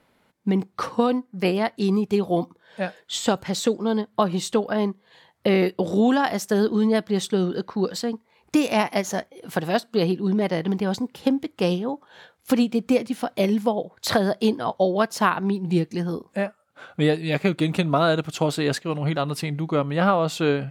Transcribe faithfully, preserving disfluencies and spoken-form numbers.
men kun være inde i det rum, ja. Så personerne og historien øh, ruller afsted, uden jeg bliver slået ud af kurs, ikke? Det er altså, for det første bliver jeg helt udmattet af det, men det er også en kæmpe gave, fordi det er der, de for alvor træder ind og overtager min virkelighed. Ja, men jeg, jeg kan jo genkende meget af det, på trods af, at jeg skriver nogle helt andre ting, end du gør, men jeg har også, øh,